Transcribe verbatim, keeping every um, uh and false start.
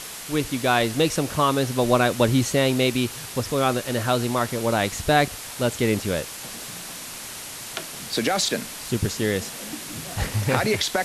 with you guys. Make some comments about what I what he's saying, maybe what's going on in the housing market, what I expect. Let's get into it. So Justin, super serious. How do you expect